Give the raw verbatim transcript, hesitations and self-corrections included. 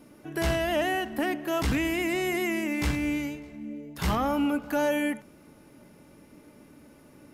थे कभी थाम कर